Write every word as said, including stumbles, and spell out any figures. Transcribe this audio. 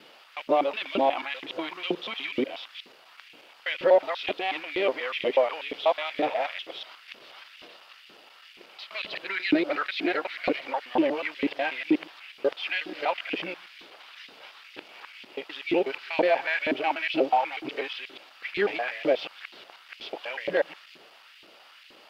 Here,